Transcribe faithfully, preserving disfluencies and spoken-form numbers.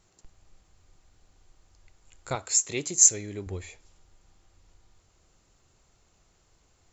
как встретить свою любовь